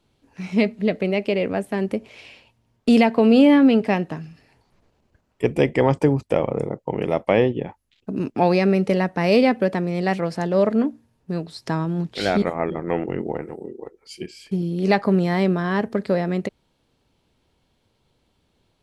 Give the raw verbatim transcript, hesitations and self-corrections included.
Le aprendí a querer bastante. Y la comida me encanta. ¿Qué te, qué más te gustaba de la comida? La paella, Mm, Obviamente la paella, pero también el arroz al horno. Me gustaba el arroz al muchísimo. horno, muy bueno, muy bueno, sí, sí. Y la comida de mar, porque obviamente